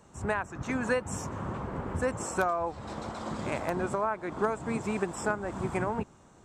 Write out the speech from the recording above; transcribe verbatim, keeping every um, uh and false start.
It's Massachusetts, it's so, and there's a lot of good groceries, even some that you can only